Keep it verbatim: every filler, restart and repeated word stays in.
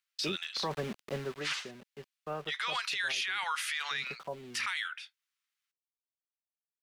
each province in the region is further. You go into your shower feeling tired.